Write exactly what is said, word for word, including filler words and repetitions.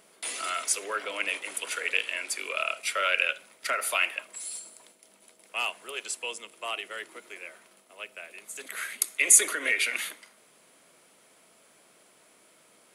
Uh, so we're going to infiltrate it and to uh, try to try to find him. Wow, really disposing of the body very quickly there. I like that. Instant cre- instant cremation.